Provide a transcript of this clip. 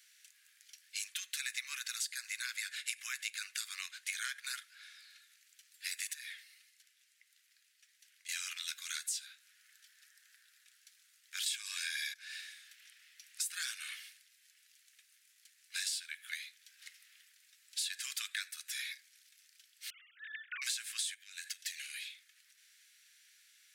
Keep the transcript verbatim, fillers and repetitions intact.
In tutte le dimore della Scandinavia i poeti cantavano di Ragnar e di te, Bjorn la corazza. Perciò è strano essere qui, seduto accanto a te, come se fossi uguale a tutti noi.